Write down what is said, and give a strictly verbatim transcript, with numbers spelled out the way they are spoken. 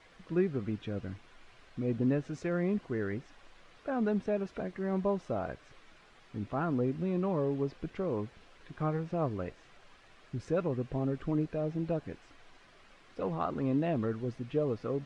took leave of each other, made the necessary inquiries, found them satisfactory on both sides, and finally Leonora was betrothed to Carrizales, who settled upon her twenty thousand ducats. So hotly enamored was the jealous old